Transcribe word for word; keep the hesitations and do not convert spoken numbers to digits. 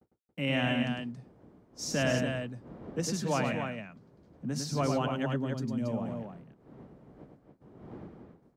and said, this is who I am, and this is who I want everyone to know I am.